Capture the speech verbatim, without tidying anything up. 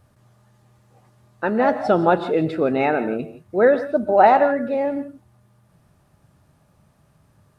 I'm not so much into anatomy. Where's the bladder again?